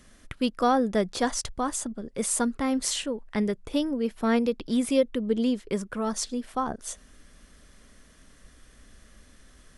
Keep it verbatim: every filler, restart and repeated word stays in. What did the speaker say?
we call the just possible is sometimes true, and the thing we find it easier to believe is grossly false.